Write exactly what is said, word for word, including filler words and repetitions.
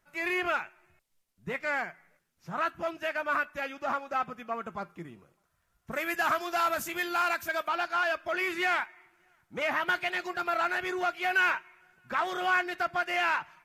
කිරීම දෙක සරත් පොන්සේක මහත්තයා යුද හමුදාපති බවට පත් කිරීම. ත්‍රිවිධ හමුදාව සිවිල් ආරක්ෂක බලකාය පොලිසිය මේ හැම කෙනෙකුටම රණවිරුව කියන ගෞරවාන්විත පදය